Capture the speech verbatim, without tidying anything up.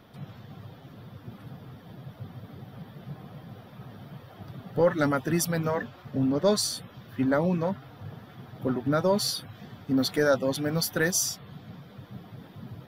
por la matriz menor uno, dos, fila uno, columna dos, y nos queda dos menos tres,